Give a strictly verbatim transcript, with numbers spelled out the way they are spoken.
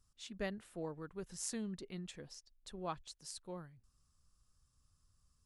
She bent forward with assumed interest to watch the scoring.